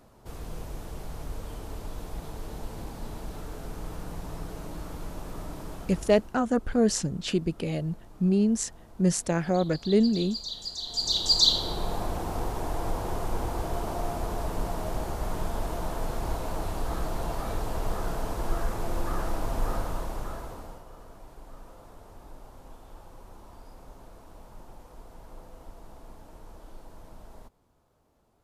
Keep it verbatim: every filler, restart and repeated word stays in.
If that other person, she began, means Mister Herbert Linley,